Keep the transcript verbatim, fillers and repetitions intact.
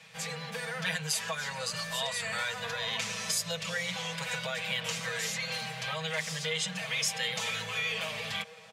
Man, the Spyder was an awesome ride in the rain. Slippery, but the bike handled great. My only recommendation, stay on it.